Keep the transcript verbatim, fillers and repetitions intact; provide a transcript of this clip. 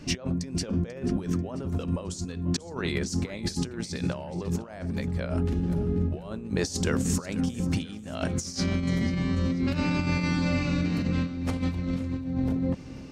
jumped into bed with one of the most notorious gangsters in all of Ravnica, one Mister Frankie Peanuts.